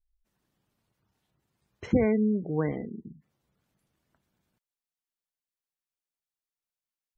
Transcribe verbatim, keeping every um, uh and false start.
penguin,